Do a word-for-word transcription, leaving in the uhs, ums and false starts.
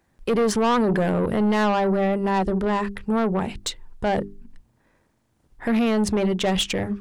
It is long ago, and now I wear neither black nor white, but—" Her hands made a gesture,